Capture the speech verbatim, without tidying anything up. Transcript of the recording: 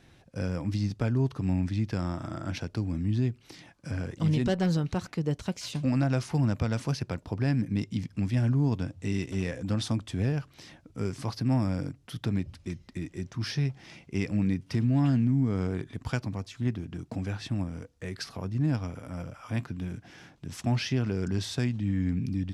Euh, on ne visite pas l'autre comme on visite un, un château ou un musée. Euh, on n'est viennent... pas dans un parc d'attractions. On a la foi, on n'a pas la foi, c'est pas le problème, mais il, on vient à Lourdes et, et dans le sanctuaire, euh, forcément, euh, tout homme est, est, est, est touché et on est témoin, nous, euh, les prêtres en particulier, de, de conversions euh, extraordinaires, euh, rien que de, de franchir le, le seuil du, du,